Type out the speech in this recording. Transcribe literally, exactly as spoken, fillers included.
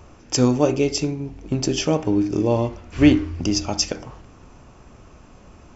To avoid getting into trouble with the law, read this article.